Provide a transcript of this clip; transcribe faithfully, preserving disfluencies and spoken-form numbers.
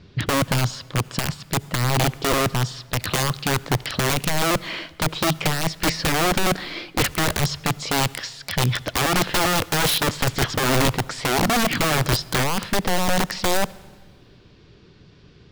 Ich will das Prozessbeteiligte und das Beklagte und die Klägerin dorthin gereist, sondern ich bin als Bezirksgericht angefangen. Erstens, dass ich es mal wieder gesehen habe. Ich war das Dorf wieder gesehen.